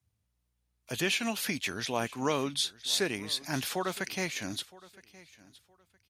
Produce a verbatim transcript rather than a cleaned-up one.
Additional features like roads, cities, and fortifications